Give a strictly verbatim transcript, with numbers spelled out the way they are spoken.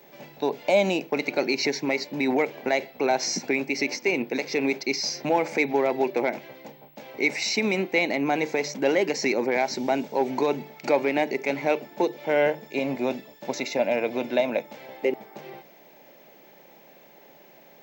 to any political issues might be worked like last twenty sixteen election, which is more favorable to her. If she maintain and manifest the legacy of her husband of good governance, it can help put her in good position or a good limelight. Then